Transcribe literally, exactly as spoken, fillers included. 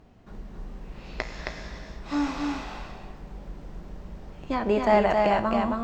อยากดีใจแบบแกบ้าง